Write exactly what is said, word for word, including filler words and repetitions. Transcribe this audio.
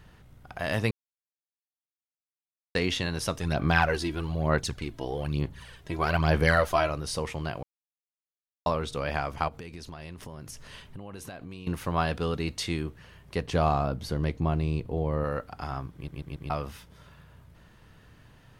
I think station is something that matters even more to people when you think about, am I verified on the social network? How many followers do I have? How big is my influence? And what does that mean for my ability to get jobs or make money or um, have